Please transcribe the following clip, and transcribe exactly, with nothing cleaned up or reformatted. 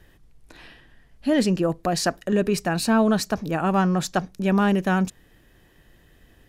Helsinki-oppaissa löpistään saunasta ja avannosta ja mainitaan